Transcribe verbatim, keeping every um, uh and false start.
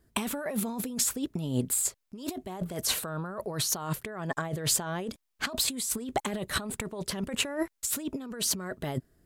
Ever-evolving sleep needs. Need a bed that's firmer or softer on either side? Helps you sleep at a comfortable temperature? Sleep Number Smart Bed